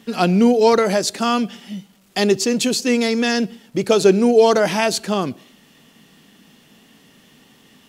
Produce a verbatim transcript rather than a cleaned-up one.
A new order has come. And it's interesting, amen, because a new order has come.